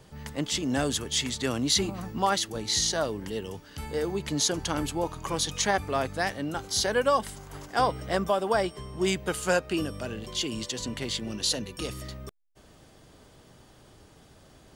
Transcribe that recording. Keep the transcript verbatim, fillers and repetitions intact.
And she knows what she's doing. You see, mice weigh so little. Uh, we can sometimes walk across a trap like that and not set it off. Oh, and by the way, we prefer peanut butter to cheese, just in case you want to send a gift.